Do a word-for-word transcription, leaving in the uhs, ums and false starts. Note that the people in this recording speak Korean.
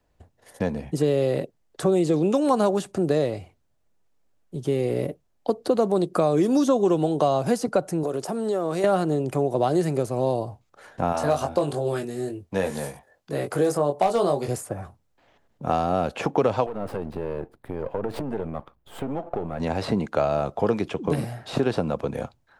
네네. 이제 저는 이제 운동만 하고 싶은데 이게 어쩌다 보니까 의무적으로 뭔가 회식 같은 거를 참여해야 하는 경우가 많이 생겨서 제가 아, 갔던 동호회는 네네. 네, 그래서 빠져나오게 됐어요. 아, 축구를 하고 나서 이제 그 어르신들은 막 술 먹고 많이 하시니까 그런 게 조금 네. 싫으셨나 보네요.